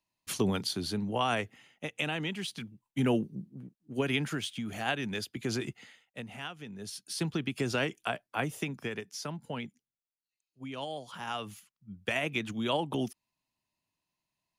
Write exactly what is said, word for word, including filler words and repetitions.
influences and why. And, and I'm interested, you know, what interest you had in this because, it, and have in this simply because I, I, I think that at some point we all have baggage. We all go